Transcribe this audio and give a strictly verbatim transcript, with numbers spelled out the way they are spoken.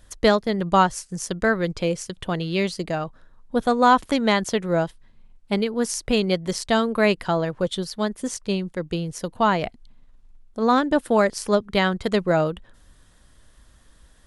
It's built into Boston's suburban taste of twenty years ago, with a lofty mansard roof, and it was painted the stone gray color which was once esteemed for being so quiet. The lawn before it sloped down to the road,